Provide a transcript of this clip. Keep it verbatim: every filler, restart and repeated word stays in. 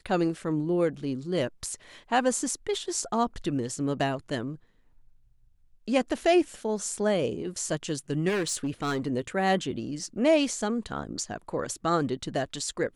coming from lordly lips, have a suspicious optimism about them. Yet the faithful slave, such as the nurse we find in the tragedies, may sometimes have corresponded to that description.